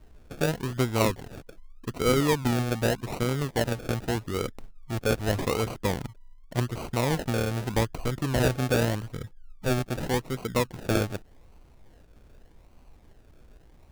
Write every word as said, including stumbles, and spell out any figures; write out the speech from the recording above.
That is bizarre. Its area being about the same as that of Central Europe, with that Russia as stone, and the smallest known is about twenty miles in diameter, there is a fortress about the size of